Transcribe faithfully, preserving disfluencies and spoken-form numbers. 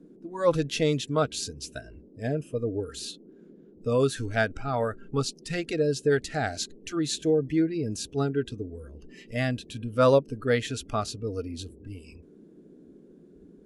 The world had changed much since then, and for the worse. Those who had power must take it as their task to restore beauty and splendor to the world, and to develop the gracious possibilities of being.